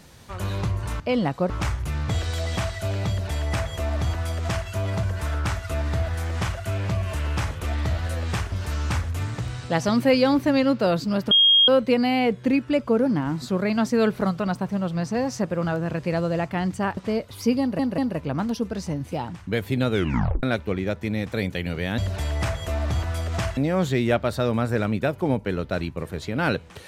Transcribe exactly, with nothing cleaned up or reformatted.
En la corte. Las once y once minutos. Nuestro tiene triple corona. Su reino ha sido el frontón hasta hace unos meses, pero una vez retirado de la cancha, siguen reclamando su presencia. Vecina de en la actualidad tiene treinta y nueve años y ya ha pasado más de la mitad como pelotari profesional.